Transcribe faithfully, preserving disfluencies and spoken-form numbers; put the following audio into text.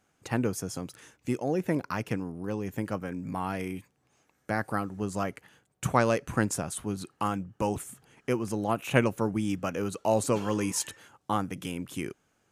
Nintendo systems. The only thing I can really think of in my background was like Twilight Princess was on both. It was a launch title for Wii, but it was also released on the GameCube.